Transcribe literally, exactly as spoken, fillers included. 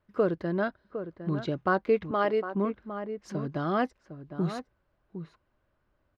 करतना म्हजें पाकीट मारीत म्हूण सदांच हुस्को